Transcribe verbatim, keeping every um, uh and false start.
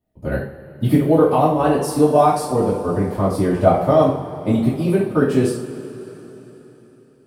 Opener. You can order online at Sealbox or the bourbon concierge dot com, and you can even purchase